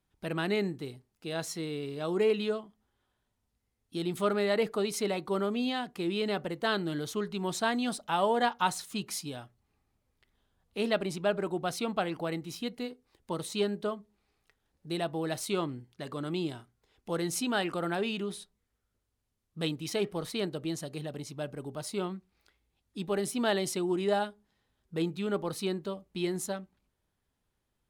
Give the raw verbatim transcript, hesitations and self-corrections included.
permanente que hace Aurelio, y el informe de Aresco dice la economía que viene apretando en los últimos años ahora asfixia. Es la principal preocupación para el cuarenta y siete por ciento de la población, la economía. Por encima del coronavirus, veintiséis por ciento piensa que es la principal preocupación, y por encima de la inseguridad, veintiuno por ciento piensa